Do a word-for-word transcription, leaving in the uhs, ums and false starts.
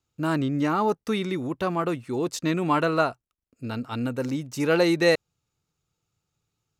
ನಾನ್ ಇನ್ಯಾವತ್ತೂ ಇಲ್ಲಿ ಊಟ ಮಾಡೋ ಯೋಚ್ನೆನೂ ಮಾಡಲ್ಲ, ನನ್ ಅನ್ನದಲ್ಲಿ ಜಿರಳೆ ಇದೆ.